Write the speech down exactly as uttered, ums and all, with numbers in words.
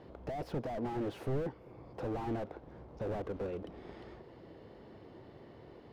That's what that line is for, to line up the wiper blade.